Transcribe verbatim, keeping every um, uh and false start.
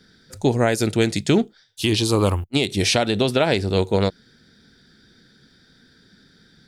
Horizon dvadsaťdva. Tiež je zadarmo. Nie, tiež šard je dosť drahý toto okolo.